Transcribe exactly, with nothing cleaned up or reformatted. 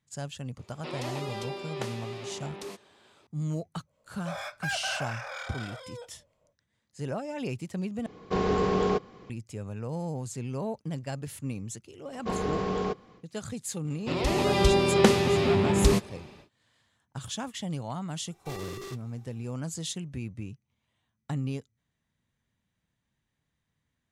מצב שאני פותחת העיניים בבוקר ואני מרגישה מועקה קשה פוליטית. זה לא היה לי, הייתי תמיד בן... פוליטי, אבל לא, זה לא נגע בפנים. זה כאילו היה בחור יותר חיצוני, עכשיו כשאני רואה מה שקורה עם המדליון הזה של ביבי, אני